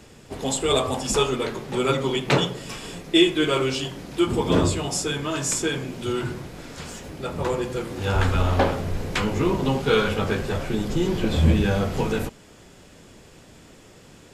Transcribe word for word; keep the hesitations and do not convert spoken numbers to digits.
Pour construire l'apprentissage de l'algorithmie et de la logique de programmation en C M un et C M deux. La parole est à vous. Bien, ben, bonjour, donc, euh, je m'appelle Pierre Chonikin, je suis euh, prof d'informatique.